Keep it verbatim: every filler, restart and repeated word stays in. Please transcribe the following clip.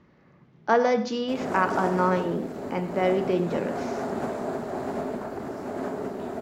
Allergies are annoying and very dangerous.